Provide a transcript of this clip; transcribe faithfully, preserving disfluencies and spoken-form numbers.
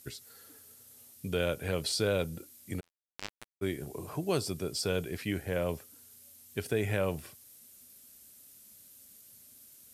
that have said, you know, who was it that said if you have, if they have